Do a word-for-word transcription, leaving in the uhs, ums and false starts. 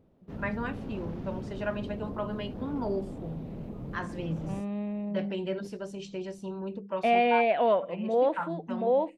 mas não é fio. Então, você geralmente vai ter um problema aí com mofo, às vezes. Hum. Dependendo se você esteja, assim, muito próximo da É, ó, área respirável. mofo, Então, mofo,